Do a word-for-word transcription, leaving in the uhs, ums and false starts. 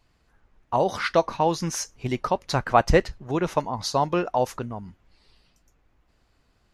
Auch Stockhausens "Helikopter-Quartett" wurde vom Ensemble aufgenommen.